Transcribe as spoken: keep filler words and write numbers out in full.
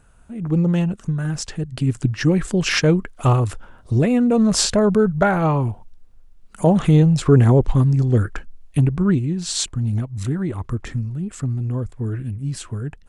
when the man at the masthead gave the joyful shout of "Land on the starboard bow!" All hands were now upon the alert, and a breeze, springing up very opportunely from the northward and eastward,